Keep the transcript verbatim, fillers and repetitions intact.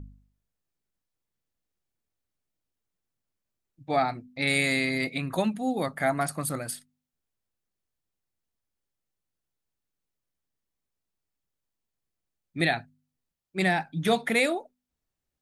Buah, eh, ¿en compu o acá más consolas? Mira, mira, yo creo.